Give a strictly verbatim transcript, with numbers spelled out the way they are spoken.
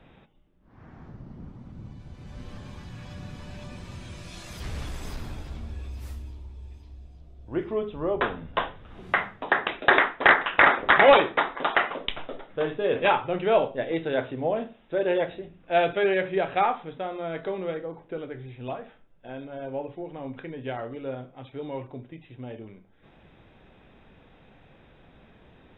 Recruit Robin. Mooi! Gefeliciteerd. Ja, dankjewel. Ja, eerste reactie mooi. Tweede reactie? Uh, tweede reactie, ja, gaaf. We staan uh, komende week ook op Talent Acquisition Live. En uh, we hadden voorgenomen begin dit jaar, we willen aan zoveel mogelijk competities meedoen.